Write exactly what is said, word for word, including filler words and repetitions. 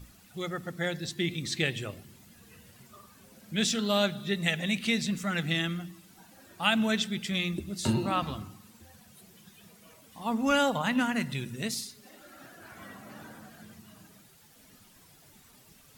whoever prepared the speaking schedule. Mister Love didn't have any kids in front of him. I'm wedged between, what's the problem? Oh, well, I know how to do this.